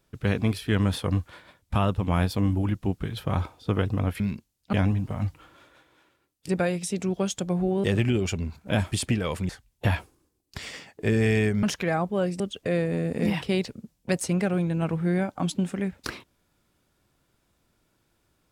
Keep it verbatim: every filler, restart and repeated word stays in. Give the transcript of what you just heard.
behandlingsfirma, som pegede på mig som mulig bopælsfar, så valgte man at fjerne okay. mine børn. Det er bare, jeg kan sige, at du ryster på hovedet. Ja, det lyder jo som ja. bespild af offentligt. Ja. Øh... Undskyld, jeg afbryder. Øh, ja. Kate, hvad tænker du egentlig, når du hører om sådan et forløb?